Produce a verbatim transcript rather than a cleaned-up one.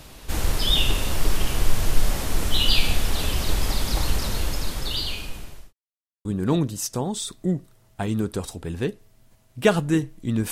Une longue distance ou à une hauteur trop élevée, garder une